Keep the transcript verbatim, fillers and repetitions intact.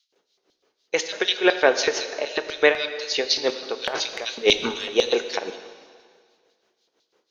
Esta película francesa es la primera adaptación cinematográfica de María del Carmen.